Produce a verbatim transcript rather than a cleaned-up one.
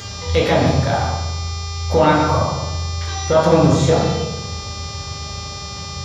एकांकिका कोणार्क प्रथम दृश्य